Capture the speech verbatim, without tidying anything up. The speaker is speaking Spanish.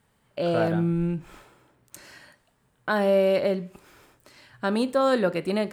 Claro. Eh, eh, el, a mí todo lo que tiene